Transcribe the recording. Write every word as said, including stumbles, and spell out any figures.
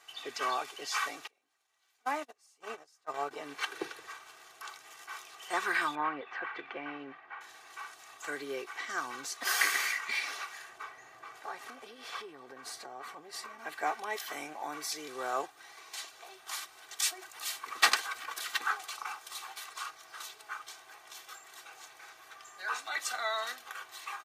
the dog is thinking. I haven't seen this dog in ever how long it took to gain thirty-eight pounds. I think he healed and stuff. Let me see. I've got my thing on zero. There's my turn.